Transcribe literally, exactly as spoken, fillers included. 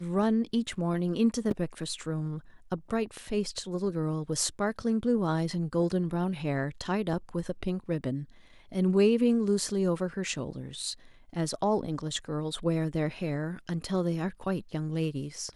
run each morning into the breakfast room, a bright-faced little girl with sparkling blue eyes and golden brown hair tied up with a pink ribbon and waving loosely over her shoulders, as all English girls wear their hair until they are quite young ladies.